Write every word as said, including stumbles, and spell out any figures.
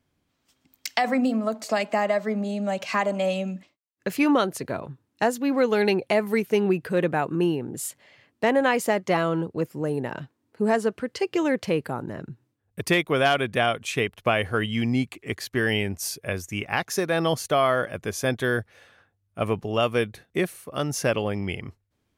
Every meme looked like that. Every meme, like, had a name. A few months ago, as we were learning everything we could about memes, Ben and I sat down with Lena, who has a particular take on them. A take without a doubt shaped by her unique experience as the accidental star at the center of a beloved, if unsettling, meme.